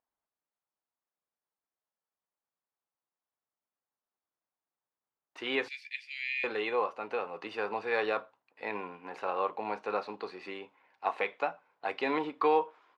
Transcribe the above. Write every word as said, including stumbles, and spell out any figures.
Sí, eso es eso he leído bastante las noticias, no sé allá en El Salvador cómo está el asunto, si sí afecta. Aquí en México